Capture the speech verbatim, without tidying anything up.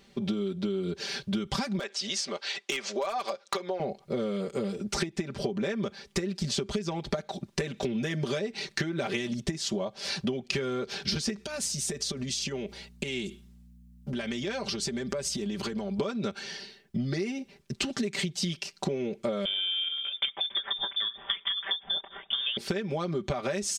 de, de, de pragmatisme et voir comment euh, euh, traiter le problème tel qu'il se présente, pas tel qu'on aimerait que la réalité soit. Donc, euh, je ne sais pas si cette solution est la meilleure, je ne sais même pas si elle est vraiment bonne, mais toutes les critiques qu'on euh, fait, moi, me paraissent